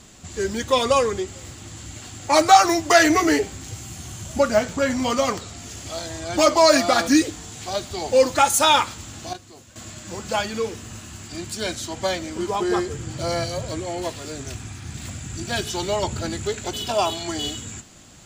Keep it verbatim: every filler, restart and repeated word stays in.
èmi kọ́ ọlọ́run ni ọlọ́run gbé inú mi mo dẹ̀ gbé inú ọlọ́run gbogbo ìgbà tí òrùka sáà mo ń dá yín lóhùn. ní tí ẹ̀ sọ báyìí ni wípé ọlọ́run wà pẹ̀lú ẹ̀ náà ìdá ìsọ lọ́rọ̀ kan ni pé ọtí táwa mú yín